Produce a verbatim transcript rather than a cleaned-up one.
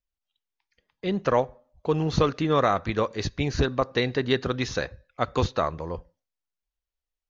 Entrò con un saltino rapido e spinse il battente dietro di sé, accostandolo.